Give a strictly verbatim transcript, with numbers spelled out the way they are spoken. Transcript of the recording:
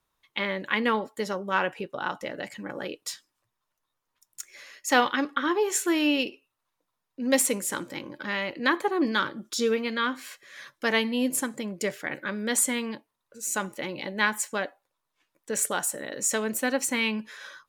And I know there's a lot of people out there that can relate. So I'm obviously missing something. I, not that I'm not doing enough, but I need something different. I'm missing something, and that's what this lesson is. So instead of saying,